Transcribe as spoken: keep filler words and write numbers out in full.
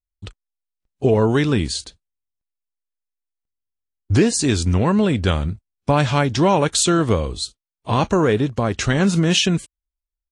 or released. This is normally done by hydraulic servos, operated by transmission